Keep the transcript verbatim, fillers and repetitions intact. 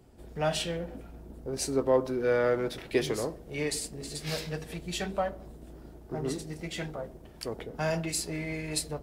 Flasher. This is about the uh, notification, this, no? Yes, this is not notification part, and mm-hmm. this is detection part. Okay. And this is not